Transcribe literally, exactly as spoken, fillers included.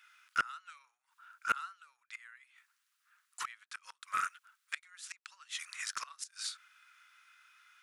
I know, I know, dearie, quavered the old man, vigorously polishing his glasses.